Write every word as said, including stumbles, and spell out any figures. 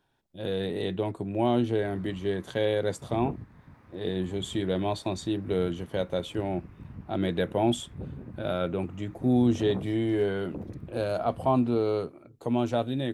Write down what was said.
Et, et donc, moi, j'ai un budget très restreint et je suis vraiment sensible, je fais attention à mes dépenses. Euh, donc, du coup, j'ai dû euh, euh, apprendre euh, comment jardiner.